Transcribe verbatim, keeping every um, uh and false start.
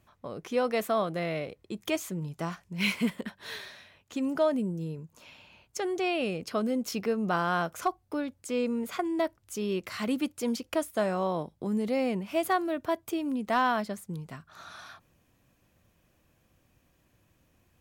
어, 기억에서 네 잊겠습니다. 네. 김건희님. 쫀디, 저는 지금 막 석굴찜, 산낙지, 가리비찜 시켰어요. 오늘은 해산물 파티입니다. 하셨습니다.